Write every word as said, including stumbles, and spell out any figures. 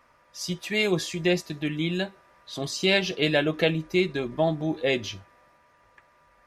Situé au sud-est de l'île, son siège est la localité de Bamboo Hedge.